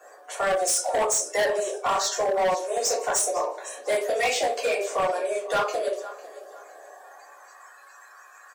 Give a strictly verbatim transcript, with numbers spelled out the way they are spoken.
Travis Scott's debut Astroworld Music Festival. The information came from a new document